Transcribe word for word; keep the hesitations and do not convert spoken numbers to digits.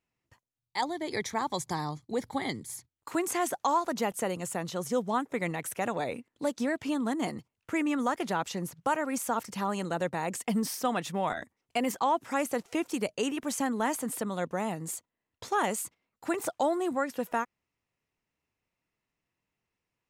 Elevate your travel style with Quince. Quince has all the jet-setting essentials you'll want for your next getaway, like European linen, premium luggage options, buttery soft Italian leather bags, and so much more. And is all priced at fifty to eighty percent less than similar brands. Plus, Quince only works with factories.